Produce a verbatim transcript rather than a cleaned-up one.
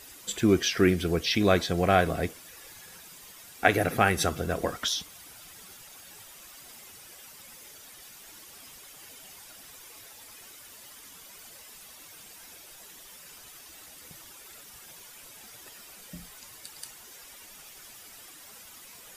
two extremes of what she likes and what I like. I got to find something that works.